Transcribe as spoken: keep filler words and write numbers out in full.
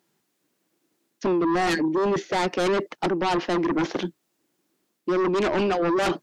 اقسم بالله دي الساعة كانت أربعة الفجر مثلا. يلا بينا، قمنا والله.